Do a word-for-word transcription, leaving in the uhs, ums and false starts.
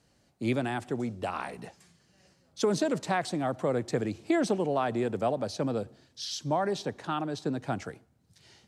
even after we died. So instead of taxing our productivity, here's a little idea developed by some of the smartest economists in the country.